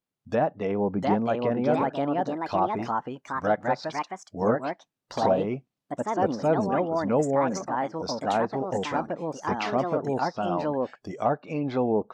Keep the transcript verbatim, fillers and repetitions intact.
That day will begin like any other. Like any other. Coffee, coffee, breakfast, breakfast, work, work, play. But suddenly, but suddenly no warning, no warning. The skies will open. The, skies will open. The trumpet will sound. The archangel will, the archangel will